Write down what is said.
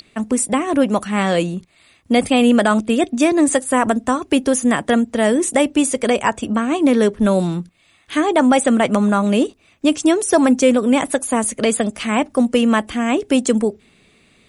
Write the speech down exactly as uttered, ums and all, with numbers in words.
ងពិស្ដារួចមកហើយនៅថ្ងៃនេះម្ដងទៀតយើងនឹងសិក្សាបន្តពីទស្សនៈត្រឹមត្រូវស្ដីពីសេចក្តីអធិប្បាយនៅលើភ្នំហើយដើម្បីសម្រេចបំណងនេះយើងខ្ញុំសូមអញ្ជើញលោកអ្នកសិក្សាសេចក្តីសង្ខេបគម្ពីរម៉ាថាយពីជំពូក